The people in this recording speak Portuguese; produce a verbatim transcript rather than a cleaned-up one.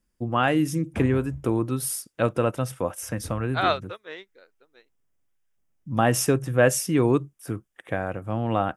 O mais incrível de todos é o teletransporte, sem sombra de Ah, eu dúvida. também, cara, também. Mas se eu tivesse outro, cara, vamos lá.